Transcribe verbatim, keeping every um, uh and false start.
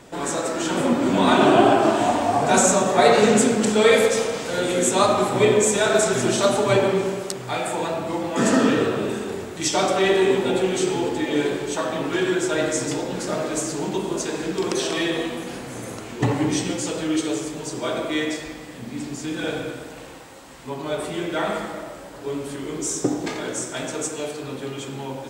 Ersatzbischof von Kummer an, dass es auch weiterhin so gut läuft. Wie gesagt, wir freuen uns sehr, dass unsere Stadtverwaltung, allen voran Bürgermeisterin, die Stadträte und natürlich auch die Jacqueline Rödel seitens des Ordnungsamtes zu hundert Prozent hinter uns stehen. Und wir wünschen uns natürlich, dass es immer so weitergeht. In diesem Sinne nochmal vielen Dank und für uns als Einsatzkräfte natürlich immer